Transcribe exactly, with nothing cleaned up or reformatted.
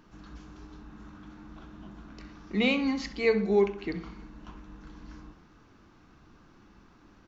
ленинские горки